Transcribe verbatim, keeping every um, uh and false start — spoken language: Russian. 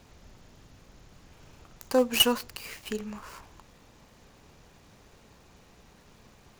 топ жестких фильмов